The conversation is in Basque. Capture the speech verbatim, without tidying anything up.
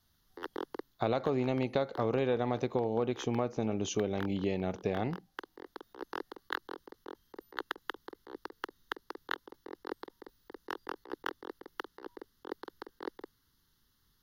Halako dinamikak aurrera eramateko gogorik sumatzen al duzue langileen artean?